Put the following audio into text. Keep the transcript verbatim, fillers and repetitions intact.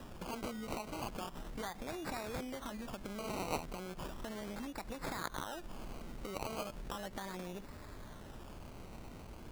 ความจริงคือเขาก็อาจจะอยากเล่นใจเล่นด้วยความที่เขาเป็นแม่เป็นคนเลยให้จับลูกสาวหรืออะไรอะไรประมาณนี้